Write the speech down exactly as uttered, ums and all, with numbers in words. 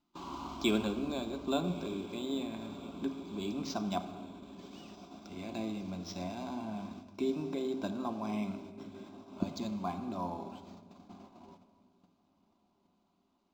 chịu ảnh hưởng rất lớn từ cái nước biển xâm nhập. Thì ở đây thì mình sẽ kiếm cái tỉnh Long An ở trên bản đồ.